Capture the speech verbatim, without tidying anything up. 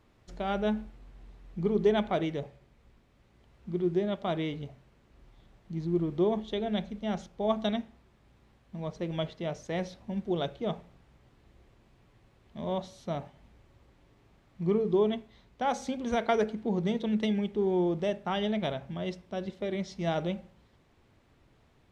Escada. Grudei na parede, ó. Grudei na parede. Desgrudou. Chegando aqui tem as portas, né? Não consegue mais ter acesso. Vamos pular aqui, ó. Nossa. Grudou, né? Tá simples a casa aqui por dentro. Não tem muito detalhe, né, cara? Mas tá diferenciado, hein?